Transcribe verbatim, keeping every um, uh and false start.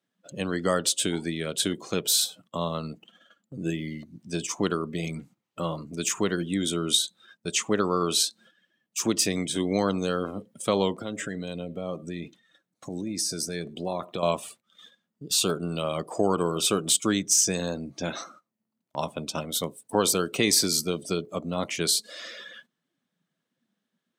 in regards to the uh, two clips on the the Twitter being um, the Twitter users, the Twitterers twitting to warn their fellow countrymen about the police as they had blocked off certain uh, corridors, certain streets, and uh, oftentimes, of course, there are cases of the obnoxious